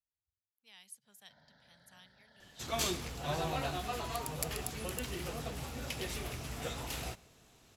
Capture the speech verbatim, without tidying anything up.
Yeah, I suppose that depends on your niche. 잠깐만. 아 잠깐만 잠깐만. 더 뜰 수 있어.